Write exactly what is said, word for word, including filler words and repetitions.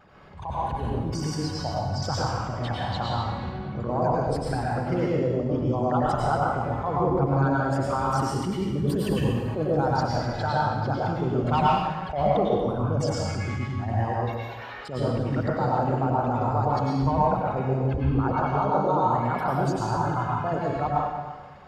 คอปสิบของสหประชาชาติหนึ่งร้อยหกสิบแปดประเทศโดยยอมรับสหรัฐเข้าร่วมทำงานในสภาสิทธิมนุษยชนองค์การสหประชาชาติอย่างที่โดยครับของตัวบทเมื่อสองปีที่แล้วเจ้าหน้าที่รัฐบาลปัจจุบันกล่าวว่าจีนพร้อมกับไปลงทุนหลายพันล้านดอลลาร์ในอัฟกานิสถานหากได้รับ